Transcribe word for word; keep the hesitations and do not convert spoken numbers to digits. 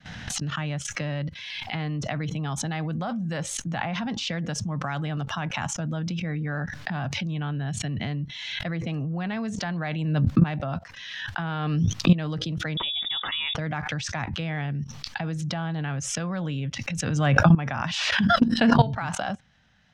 and highest good and everything else. And I would love this, that I haven't shared this more broadly on the podcast, so I'd love to hear your uh, opinion on this and, and everything. When I was done writing the, my book, um, you know, looking for Doctor Scott Guerin, I was done and I was so relieved because it was like, oh my gosh, the whole process.